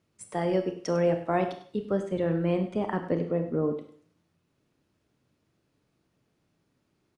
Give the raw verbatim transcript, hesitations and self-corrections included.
Estadio Victoria Park y posteriormente a Belgrave Road.